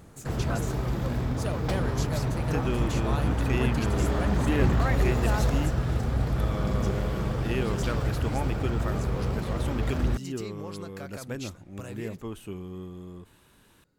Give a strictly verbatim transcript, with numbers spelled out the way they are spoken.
de, de, de créer une idée, de créer une épicerie euh, et euh, faire le restaurant, mais que le, enfin, restauration, mais que le midi euh, la semaine. On voulait un peu se